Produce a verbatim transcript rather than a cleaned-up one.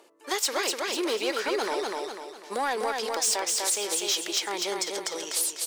That's right, That's right. He may be a criminal. criminal. More and more, more people started to say that he should be turned into the police.